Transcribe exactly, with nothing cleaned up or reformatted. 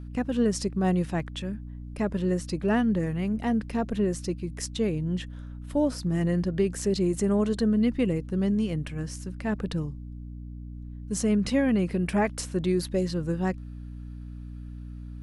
capitalistic manufacture, capitalistic landowning, and capitalistic exchange force men into big cities in order to manipulate them in the interests of capital. The same tyranny contracts the due space of the fact